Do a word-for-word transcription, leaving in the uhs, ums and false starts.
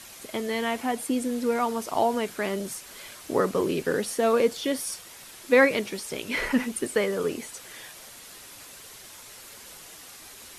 And then I've had seasons where almost all my friends were believers. So it's just very interesting, to say the least.